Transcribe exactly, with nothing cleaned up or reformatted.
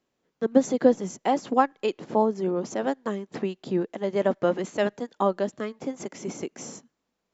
number sequence is S one eight four zero seven nine three Q and date of birth is seventeen August nineteen sixty six